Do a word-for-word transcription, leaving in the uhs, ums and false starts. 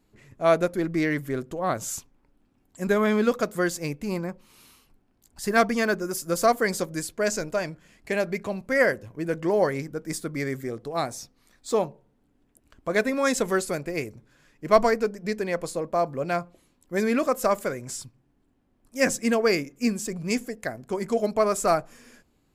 uh, that will be revealed to us. And then when we look at verse eighteen, sinabi niya na the, the sufferings of this present time cannot be compared with the glory that is to be revealed to us. So, pagdating mo ngayon sa verse twenty-eight, ipapakita dito ni Apostol Pablo na when we look at sufferings, yes, in a way, insignificant kung ikukumpara sa